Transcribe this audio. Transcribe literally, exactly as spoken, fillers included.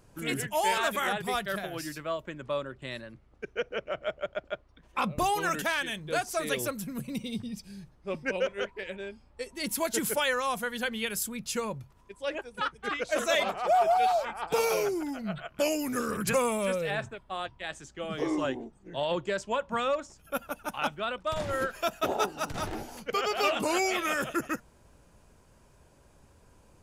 It's all yeah, of our podcasts. You gotta be careful when you're developing the boner cannon. A boner, boner cannon! That sounds like something we need. The boner cannon? It, it's what you fire off every time you get a sweet chub. It's like the, the t-shirt. It's like, boom! Boner just, time! Just as the podcast is going, it's like, oh, guess what, bros? I've got a boner! Boner!